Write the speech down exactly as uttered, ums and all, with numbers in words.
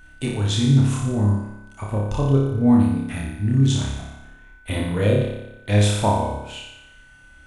It was in the form of a public warning and news item and read as follows.